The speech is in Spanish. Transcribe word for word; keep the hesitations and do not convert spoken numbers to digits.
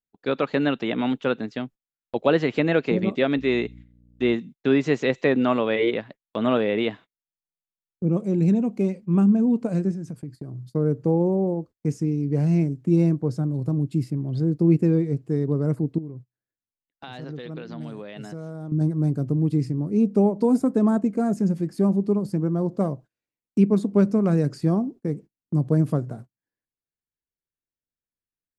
¿Qué otro género te llama mucho la atención? ¿O cuál es el género que Bueno, definitivamente de- tú dices, este no lo veía o no lo vería? bueno, el género que más me gusta es el de ciencia ficción, sobre todo que si viajes en el tiempo, o sea, me gusta muchísimo. No sé si tuviste este, Volver al Futuro. Ah, Esa esas película películas son muy me, buenas. esa me, me encantó muchísimo. Y todo, toda esa temática de ciencia ficción, futuro, siempre me ha gustado. Y por supuesto, las de acción que no pueden faltar.